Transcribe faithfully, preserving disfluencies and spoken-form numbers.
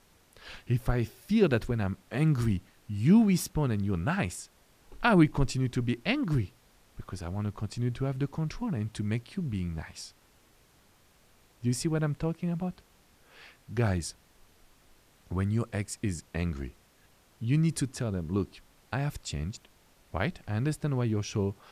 If I feel that when I'm angry, you respond and you're nice, I will continue to be angry because I want to continue to have the control and to make you being nice. Do you see what I'm talking about? Guys, when your ex is angry, you need to tell them, look, I have changed, right? I understand why you're so